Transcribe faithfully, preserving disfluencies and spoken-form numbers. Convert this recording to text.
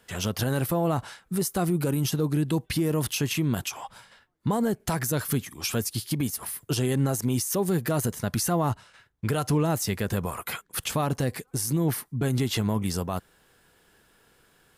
że trener Feola wystawił Garrincha do gry dopiero w trzecim meczu. Mane tak zachwycił szwedzkich kibiców, że jedna z miejscowych gazet napisała: gratulacje, Göteborg, w czwartek znów będziecie mogli zobaczyć.